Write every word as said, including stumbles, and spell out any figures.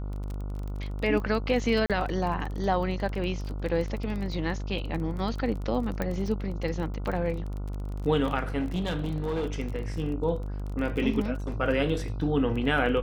Pero creo que ha sido la, la, la única que he visto. Pero esta que me mencionas que ganó un Oscar y todo, me parece súper interesante para verlo. Bueno, Argentina mil novecientos ochenta y cinco, una película uh-huh. hace un par de años, estuvo nominada al